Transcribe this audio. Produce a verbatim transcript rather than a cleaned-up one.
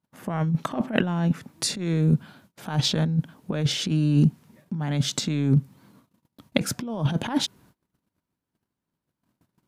from corporate life to fashion, where she managed to explore her passion.